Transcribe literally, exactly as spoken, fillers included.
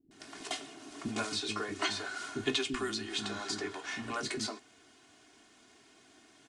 No, this is great, Lisa. It just proves that you're still unstable. And let's get some...